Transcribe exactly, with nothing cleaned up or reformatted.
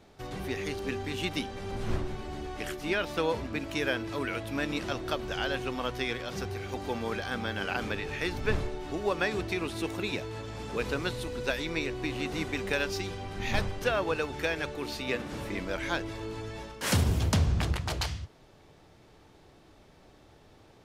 في حزب البي جي دي اختيار سواء بن كيران أو العثماني القبض على جمرتي رئاسة الحكومة والأمانة العامة للحزب هو ما يثير السخرية وتمسك زعيمي البي جي دي بالكراسي حتى ولو كان كرسيا في مرحاض.